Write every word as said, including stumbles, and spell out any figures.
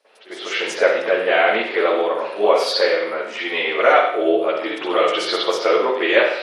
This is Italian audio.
Questi scienziati italiani che lavorano o al CERN di Ginevra o addirittura alla Gestione Spaziale Europea